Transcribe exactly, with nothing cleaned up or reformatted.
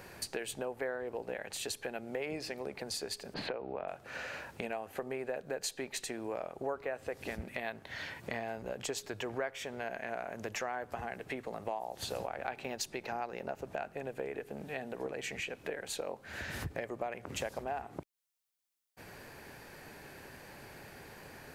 There's no variable there. It's just been amazingly consistent. So, uh, you know, for me, that that speaks to uh, work ethic and and and uh, just the direction uh, and the drive behind the people involved. So I, I can't speak highly enough about Innovative and, and the relationship there. So everybody, check them out.